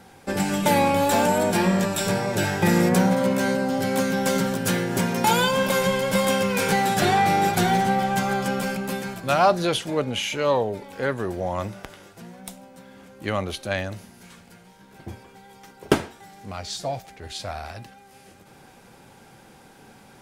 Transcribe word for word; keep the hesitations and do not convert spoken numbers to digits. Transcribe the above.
Now, I just wouldn't show everyone, you understand, my softer side.